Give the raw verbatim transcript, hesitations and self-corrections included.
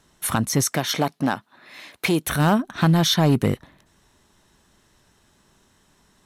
Franziska Schlattner, Petra Hanna Scheibe,